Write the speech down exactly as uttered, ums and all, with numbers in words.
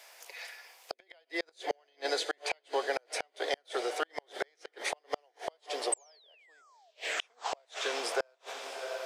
The big idea this morning in this brief text, we're going to attempt to answer the three most basic and fundamental questions of life. Actually, two questions that